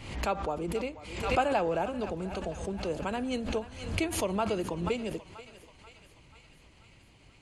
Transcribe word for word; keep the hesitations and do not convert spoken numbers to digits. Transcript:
Capua Vetere para elaborar un documento conjunto de hermanamiento que en formato de convenio de